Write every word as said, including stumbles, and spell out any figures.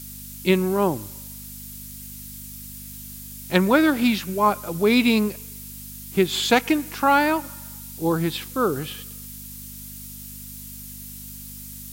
in Rome. And whether he's wa- waiting his second trial or his first,